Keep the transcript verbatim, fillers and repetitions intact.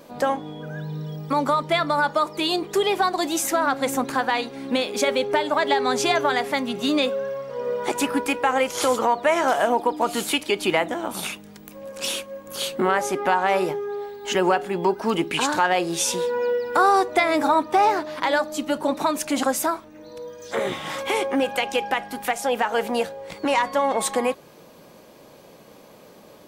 Tant. Mon grand-père m'en rapportait une tous les vendredis soirs après son travail. Mais j'avais pas le droit de la manger avant la fin du dîner. À t'écouter parler de ton grand-père, on comprend tout de suite que tu l'adores. Moi, c'est pareil. Je le vois plus beaucoup depuis que oh. je travaille ici. Oh, t'as un grand-père? Alors tu peux comprendre ce que je ressens? Mais t'inquiète pas, de toute façon, il va revenir. Mais attends, on se connaît...